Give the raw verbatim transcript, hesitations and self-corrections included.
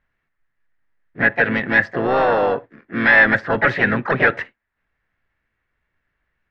Me, termi- me estuvo, me, me estuvo persiguiendo un coyote.